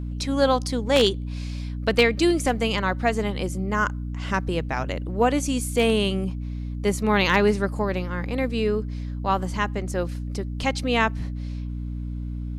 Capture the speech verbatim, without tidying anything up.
too little, too late, but they're doing something and our president is not happy about it. What is he saying this morning? I was recording our interview while this happened, so f- to catch me up,